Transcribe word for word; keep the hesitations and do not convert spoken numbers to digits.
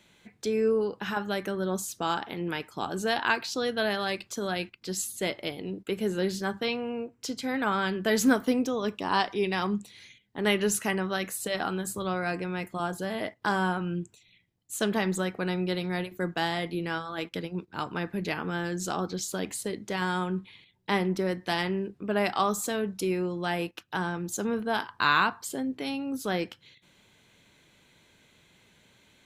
do have like a little spot in my closet actually that I like to like just sit in because there's nothing to turn on, there's nothing to look at, you know, and I just kind of like sit on this little rug in my closet. Um, sometimes like when I'm getting ready for bed, you know, like getting out my pajamas, I'll just like sit down and do it then. But I also do like um, some of the apps and things like